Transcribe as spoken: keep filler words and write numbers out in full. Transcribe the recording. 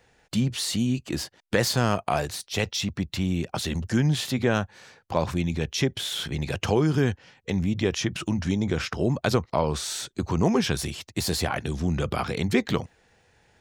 DeepSeek ist besser als ChatGPT, außerdem günstiger, braucht weniger Chips, weniger teure Nvidia-Chips und weniger Strom. Also aus ökonomischer Sicht ist es ja eine wunderbare Entwicklung.